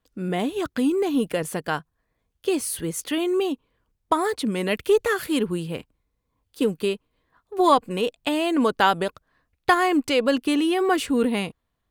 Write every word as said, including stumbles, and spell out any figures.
میں یقین نہیں کر سکا کہ سوئس ٹرین میں پانچ منٹ کی تاخیر ہوئی ہے کیونکہ وہ اپنے عین مطابق ٹائم ٹیبل کے لیے مشہور ہیں۔